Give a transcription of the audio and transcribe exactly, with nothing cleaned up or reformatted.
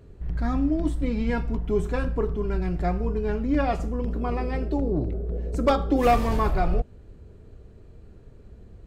Kamu sendiri yang putuskan pertunangan kamu dengan Lia sebelum kemalangan tu. Sebab itulah mama kamu